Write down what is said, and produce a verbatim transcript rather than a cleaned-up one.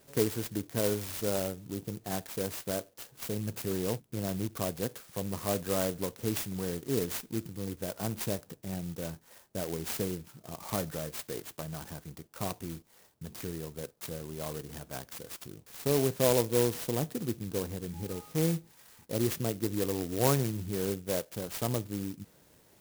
cases because uh, we can access that same material in our new project from the hard drive location where it is. We can leave that unchecked and uh, that way save uh, hard drive space by not having to copy material that uh, we already have access to. So with all of those selected, we can go ahead and hit OK. Edius might give you a little warning here that uh, some of the